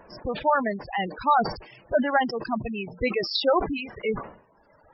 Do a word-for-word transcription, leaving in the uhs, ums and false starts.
performance and cost, but the rental company's biggest showpiece is